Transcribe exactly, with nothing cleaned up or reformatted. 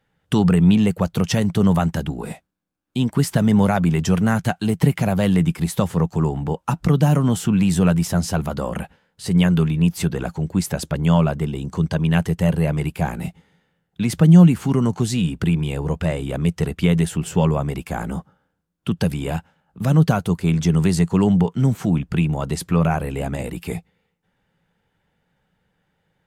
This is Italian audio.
ottobre millequattrocentonovantadue. In questa memorabile giornata le tre caravelle di Cristoforo Colombo approdarono sull'isola di San Salvador, segnando l'inizio della conquista spagnola delle incontaminate terre americane. Gli spagnoli furono così i primi europei a mettere piede sul suolo americano. Tuttavia, va notato che il genovese Colombo non fu il primo ad esplorare le Americhe.